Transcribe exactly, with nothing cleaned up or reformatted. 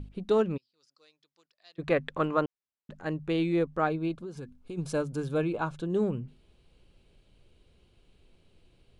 He told me he was going to put Educat on one and pay you a private visit himself this very afternoon.